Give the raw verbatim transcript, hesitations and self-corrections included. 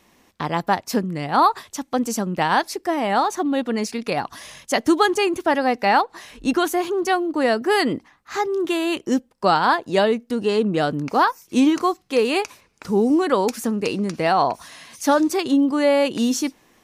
알아봐 줬네요. 첫 번째 정답 축하해요. 선물 보내줄게요. 자, 두 번째 힌트 바로 갈까요? 이곳의 행정구역은 한 개의 읍과 열두 개의 면과 일곱 개의 동으로 구성되어 있는데요. 전체 인구의 이십